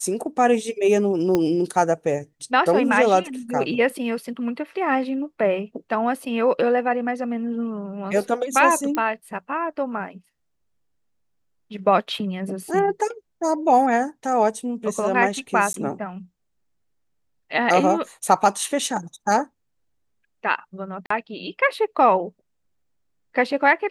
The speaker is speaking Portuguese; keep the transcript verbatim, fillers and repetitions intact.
cinco pares de meia no, no, em cada pé, de Nossa, eu tão gelado que imagino, viu? ficava. E assim, eu sinto muita friagem no pé. Então, assim, eu, eu levaria mais ou menos um- Eu umas também sou quatro assim. pares de sapato ou mais, de botinhas, assim. É, tá, tá bom, é, tá ótimo, não Vou precisa colocar mais aqui que isso, quatro, não. então. É, e Aham. o- Sapatos fechados, tá? tá, vou anotar aqui. E cachecol? Cachecol é aquele